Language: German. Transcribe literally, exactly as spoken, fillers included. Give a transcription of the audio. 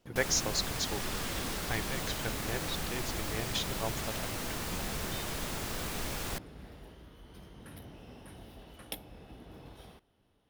Gewächshaus gezogen, einem Experiment der italienischen Raumfahrtagentur.